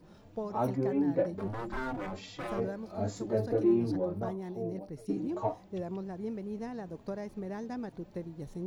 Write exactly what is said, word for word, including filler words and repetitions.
por el canal de YouTube. Saludamos con mucho gusto a quienes nos acompañan en el presidio. Le damos la bienvenida a la doctora Esmeralda Matute Villaseñor.